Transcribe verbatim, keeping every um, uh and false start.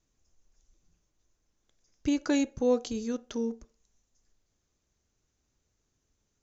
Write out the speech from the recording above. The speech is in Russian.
пика и поки ютуб